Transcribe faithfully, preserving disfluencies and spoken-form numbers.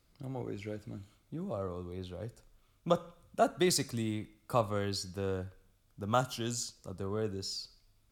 I'm always right, man. You are always right. But that basically covers the the matches that there were this